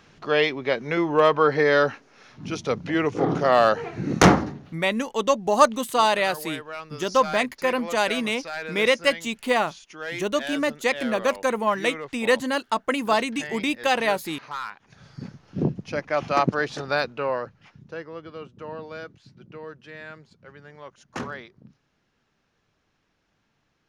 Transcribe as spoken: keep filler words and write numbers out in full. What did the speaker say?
Great, we got new rubber here. Just a beautiful car. ਮੈਨੂੰ ਉਦੋਂ ਬਹੁਤ ਗੁੱਸਾ ਆ ਰਿਹਾ ਸੀ ਜਦੋਂ ਬੈਂਕ ਕਰਮਚਾਰੀ ਨੇ ਮੇਰੇ ਤੇ ਚੀਖਿਆ ਜਦੋਂ ਕਿ ਮੈਂ ਚੈੱਕ ਨਕਦ ਕਰਵਾਉਣ ਲਈ ਧੀਰਜ ਨਾਲ ਆਪਣੀ ਵਾਰੀ ਦੀ ਉਡੀਕ ਕਰ ਰਿਹਾ ਸੀ। Check out the operation of that door. Take a look at those door lips, the door jambs, everything looks great.